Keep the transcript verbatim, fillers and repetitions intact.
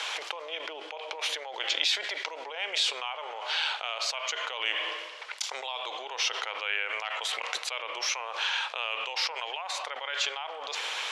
I to nije bilo potpunosti moguće. I svi ti problemi su naravno sačekali mladog Uroša kada je nakon smrti cara Dušana došao na vlast. Treba reći naravno da